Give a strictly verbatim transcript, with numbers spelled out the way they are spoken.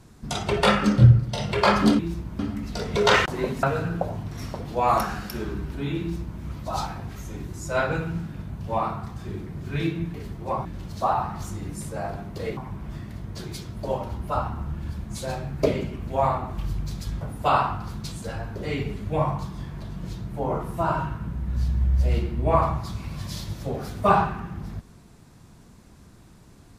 six, seven, one, two, three, five, six, seven, one, two, three, one, five, six, seven, eight, three, four, five, seven, eight, one, five, seven, eight, one, four, five, eight, one, four, five.